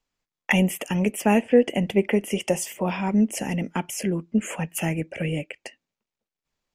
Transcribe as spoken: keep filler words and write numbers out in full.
Einst angezweifelt, entwickelt sich das Vorhaben zu einem absoluten Vorzeigeprojekt.